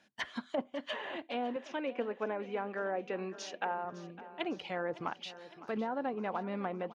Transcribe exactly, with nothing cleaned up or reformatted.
And it's funny 'cause, like, when I was younger, I didn't, um, I didn't care as much. But now that I you know, I'm in my mid